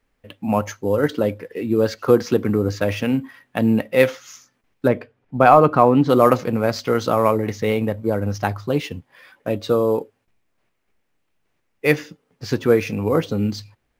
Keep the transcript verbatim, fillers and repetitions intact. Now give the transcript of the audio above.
much worse. Like U S could slip into a recession, and if like by all accounts, a lot of investors are already saying that we are in a stagflation, right? So if the situation worsens,